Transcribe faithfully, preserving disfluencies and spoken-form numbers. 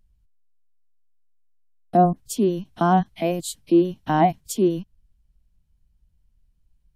O T A H E I T